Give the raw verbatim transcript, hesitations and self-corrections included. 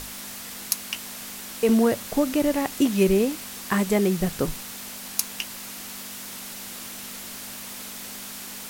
Imwe kuongerera igiri anja ni ithatu.